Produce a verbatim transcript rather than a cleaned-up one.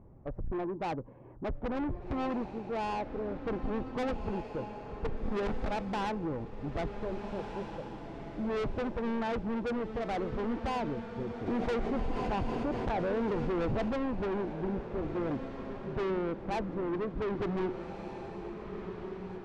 essa finalidade. Mas que não misture psiquiatra com a polícia, porque eu trabalho bastante com a polícia. E eu sempre mais ainda no trabalho voluntário. Então, se você está separando, veja bem, vem de caseiros, vem de muito